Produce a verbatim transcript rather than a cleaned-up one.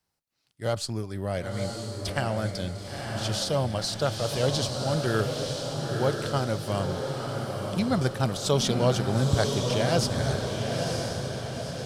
You're absolutely right. I mean, talent, and there's just so much stuff out there. I just wonder what kind of, um, you remember the kind of sociological impact that jazz had?